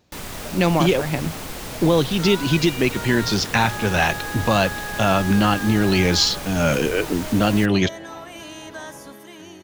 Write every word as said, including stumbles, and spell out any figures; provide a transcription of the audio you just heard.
No more yeah. for him. Well, he did he did make appearances after that, but um, not nearly as uh, not nearly as